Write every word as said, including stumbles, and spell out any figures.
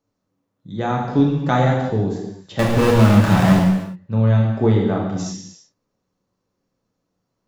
Ya Kun Kaya Toast Cendol Melaka and Nonya Kueh Lapis